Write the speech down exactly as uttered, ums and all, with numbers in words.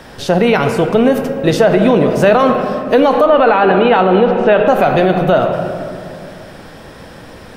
الشهرية عن سوق النفط لشهر يونيو حزيران إن الطلب العالمي على النفط سيرتفع بمقدار